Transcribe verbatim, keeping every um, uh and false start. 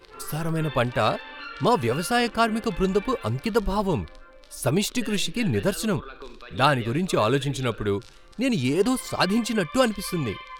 విస్తారమైన పంట మా వ్యవసాయ కార్మిక బృందపు అంకితభావం, సమిష్టి కృషికి నిదర్శనం. దాని గురించి ఆలోచించినప్పుడు నేను ఏదో సాధించినట్టు అనిపిస్తుంది.